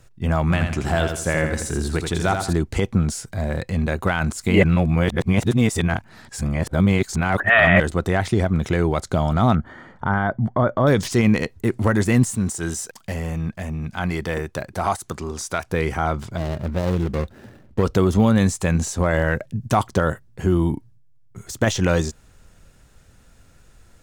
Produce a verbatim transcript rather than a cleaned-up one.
you know, mental health services, which is absolute pittance uh, in the grand scheme. But they actually haven't a clue what's going on. Uh, I, I've seen it, it, where there's instances in, in any of the, the, the hospitals that they have uh, available. But there was one instance where a doctor who specialises